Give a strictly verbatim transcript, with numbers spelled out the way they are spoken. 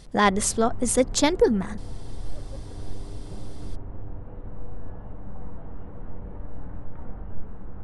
Ladislaw is a gentleman.